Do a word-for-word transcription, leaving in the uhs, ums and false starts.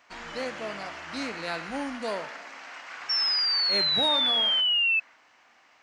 Devono dirle al mondo: è buono